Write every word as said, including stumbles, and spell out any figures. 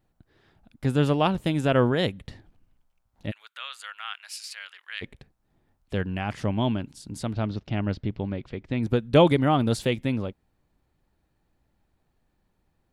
Because there's a lot of things that are rigged. And with those, they're not necessarily rigged. They're natural moments. And sometimes with cameras, people make fake things. But don't get me wrong, those fake things, like,